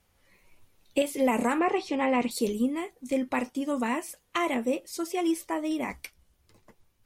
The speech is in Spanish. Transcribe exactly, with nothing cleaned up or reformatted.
Es la rama regional argelina del Partido Baaz Árabe Socialista de Irak.